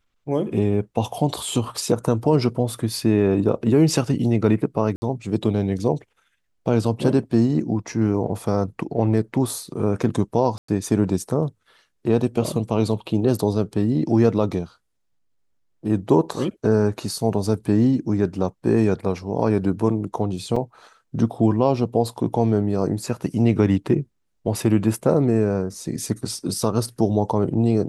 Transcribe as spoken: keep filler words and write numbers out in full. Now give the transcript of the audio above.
Ouais. Et par contre, sur certains points, je pense que c'est, il y a, il y a une certaine inégalité. Par exemple, je vais donner un exemple. Par exemple, il y a Ouais. des pays où tu, enfin, tout- on est tous euh, quelque part, c'est c'est le destin. Et il y a des Ouais. personnes, par exemple, qui naissent dans un pays où il y a de la guerre. Et d'autres Oui. euh, qui sont dans un pays où il y a de la paix, il y a de la joie, il y a de bonnes conditions. Du coup, là, je pense que quand même, il y a une certaine inégalité. Bon, c'est le destin, mais euh, c'est, c'est que c- ça reste pour moi quand même une,